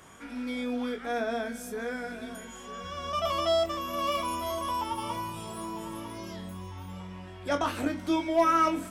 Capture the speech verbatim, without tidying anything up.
وآساني يا بحر الدموع